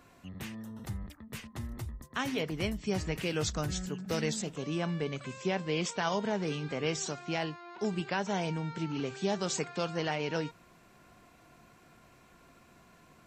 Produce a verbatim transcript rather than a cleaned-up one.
Hay evidencias de que los constructores se querían beneficiar de esta obra de interés social, ubicada en un privilegiado sector del Aeroy.